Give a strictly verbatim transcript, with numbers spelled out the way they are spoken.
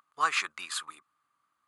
Why should these weep?